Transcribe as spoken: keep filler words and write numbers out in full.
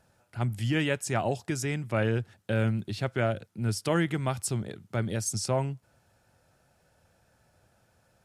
haben wir jetzt ja auch gesehen, weil ähm, ich habe ja eine Story gemacht zum, beim ersten Song.